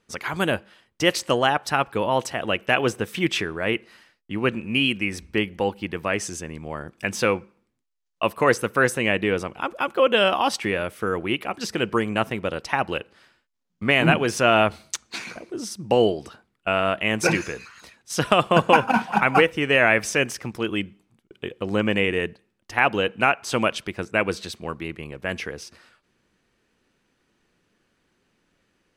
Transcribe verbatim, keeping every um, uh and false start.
It's like, I'm going to ditch the laptop, go all tab. Like, that was the future, right? You wouldn't need these big, bulky devices anymore. And so, of course, the first thing I do is I'm, I'm, I'm going to Austria for a week. I'm just going to bring nothing but a tablet. Man, that was uh, that was bold uh, and stupid. So I'm with you there. I've since completely eliminated tablet, not so much because that was just more me being adventurous.